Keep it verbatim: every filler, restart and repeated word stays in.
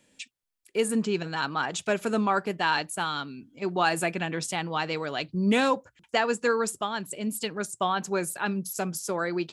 isn't even that much, but for the market that um it was, I can understand why they were like, nope. That was their response. Instant response was, I'm, I'm sorry, we